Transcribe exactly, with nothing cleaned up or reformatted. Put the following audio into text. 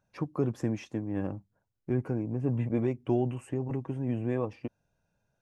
Çok garipsemiştim ya. Evet kanka, mesela bir bebek doğdu, suya bırakıyorsun, yüzmeye başlıyor.